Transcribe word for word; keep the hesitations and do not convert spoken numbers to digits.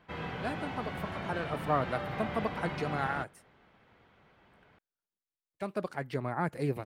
لا تنطبق فقط على الأفراد، لكن تنطبق على الجماعات. تنطبق على الجماعات أيضا.